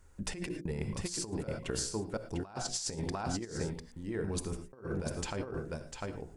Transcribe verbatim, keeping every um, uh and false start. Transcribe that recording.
Take name, take Sylvester, Sylvester, the last saint, last year, saint year was the third that title, that title.